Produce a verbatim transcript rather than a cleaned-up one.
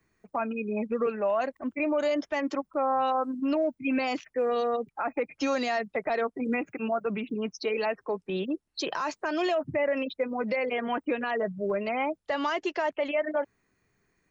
familii în jurul lor. În primul rând pentru că nu primesc afecțiunea pe care o primesc în mod obișnuit ceilalți copii și asta nu le oferă niște modele emoționale bune. Tematica atelierelor